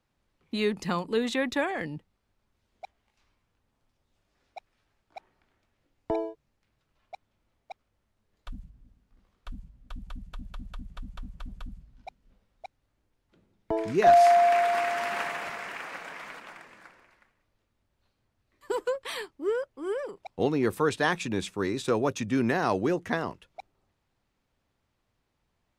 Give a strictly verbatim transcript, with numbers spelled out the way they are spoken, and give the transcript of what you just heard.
You don't lose your turn. Yes. Woo, woo. Only your first action is free, so what you do now will count.